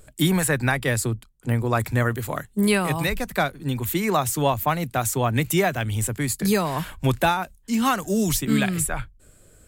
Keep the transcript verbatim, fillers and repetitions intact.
ihmiset näkee sut niin kuin like never before. Että ne, ketkä niin kuin fiilaa sua, fanittaa sua, ne tietää, mihin sä pystyt. Mutta tää ihan uusi mm. yleisö,